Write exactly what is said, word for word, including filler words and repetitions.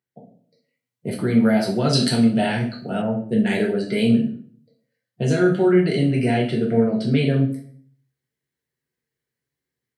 If Greengrass wasn't coming back, well, then neither was Damon. As I reported in the Guide to the Bourne Ultimatum,